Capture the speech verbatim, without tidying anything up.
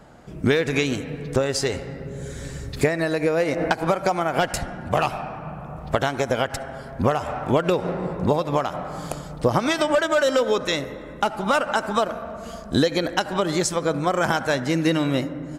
बैठ गई तो ऐसे कहने लगे, भाई अकबर का मना गठ बड़ा, पठान कहते गठ बड़ा, वड्डो बहुत बड़ा। तो हमें तो बड़े बड़े लोग होते हैं, अकबर अकबर, लेकिन अकबर जिस वक़्त मर रहा था जिन दिनों में